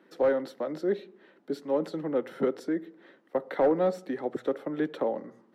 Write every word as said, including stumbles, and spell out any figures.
neunzehnhundertzweiundzwanzig bis neunzehnhundertvierzig war Kaunas die Hauptstadt von Litauen.